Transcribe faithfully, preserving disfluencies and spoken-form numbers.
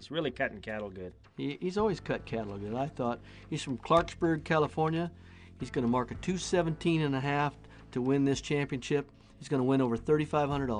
He's really cutting cattle good. He, he's always cut cattle good, I thought. He's from Clarksburg, California. He's going to mark a two seventeen and a half to win this championship. He's going to win over thirty-five hundred dollars.